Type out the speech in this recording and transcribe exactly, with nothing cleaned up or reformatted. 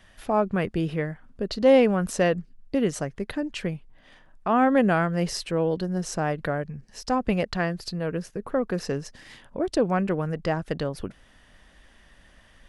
Fog might be here, but today, one said, it is like the country. Arm in arm they strolled in the side garden, stopping at times to notice the crocuses, or to wonder when the daffodils would